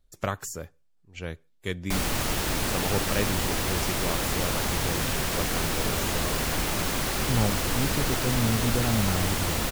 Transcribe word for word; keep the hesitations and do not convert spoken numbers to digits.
z praxe, že kedy sa mohlo predísť v situácii a takýto lekárny. No, my tieto témy nevyberáme na